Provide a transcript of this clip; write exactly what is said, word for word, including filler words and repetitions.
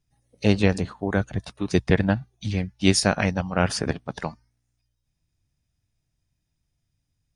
Ella le jura gratitud eterna y empieza a enamorarse del patrón.